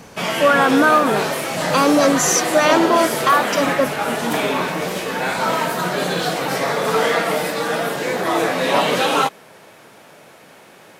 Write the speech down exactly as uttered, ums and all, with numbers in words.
for a moment and then scrambled out of the